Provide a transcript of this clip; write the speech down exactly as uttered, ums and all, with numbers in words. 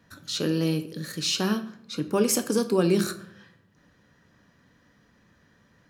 של רכישה, של פוליסה כזאת, הוא הליך